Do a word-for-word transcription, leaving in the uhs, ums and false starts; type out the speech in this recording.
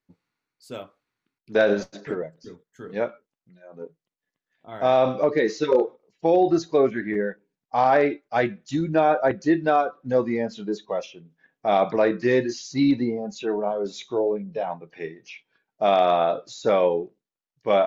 So that is correct. True. True. Yep. Nailed it. All right. Um, okay. So full disclosure here. I I do not I did not know the answer to this question, uh, but I did see the answer when I was scrolling down the page. Uh, so, but